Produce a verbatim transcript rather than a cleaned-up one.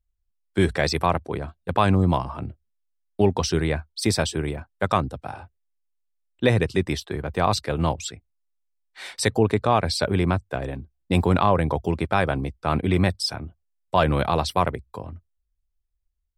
Pyyhkäisi varpuja ja painui maahan. Ulkosyrjä, sisäsyrjä ja kantapää. Lehdet litistyivät ja askel nousi. Se kulki kaaressa yli mättäiden, niin kuin aurinko kulki päivän mittaan yli metsän, painui alas varvikkoon.